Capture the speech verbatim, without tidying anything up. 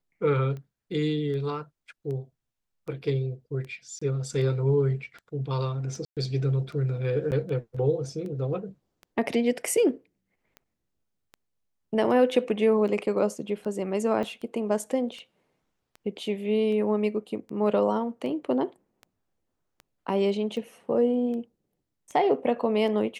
Aham. E lá, tipo, pra quem curte, sei lá, sair à noite, tipo, balada, essas coisas, vida noturna, é, é, é bom, assim, é da hora? Acredito que sim. Não é o tipo de rolê que eu gosto de fazer, mas eu acho que tem bastante. Eu tive um amigo que morou lá há um tempo, né? Aí a gente foi. Saiu pra comer à noite